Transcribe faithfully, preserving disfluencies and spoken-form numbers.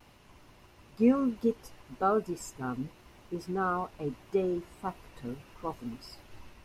Gilgit-Baltistan is now a "de facto" province.